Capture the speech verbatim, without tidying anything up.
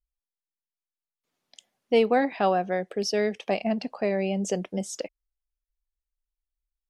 They were, however, preserved by antiquarians and mystics.